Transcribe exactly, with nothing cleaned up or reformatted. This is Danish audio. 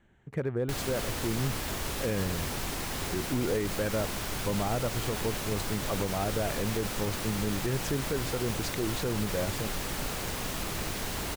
kan det være lidt svært at finde øh, ud af, hvad der, hvor meget der er for grundforskning, og hvor meget der er anvendt forskning. Men i det her tilfælde, så er det en beskrivelse af universet.